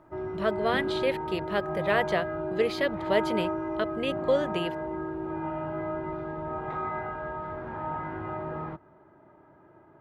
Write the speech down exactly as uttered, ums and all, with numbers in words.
भगवान शिव के भक्त राजा वृषभध्वज ने अपने कुल देव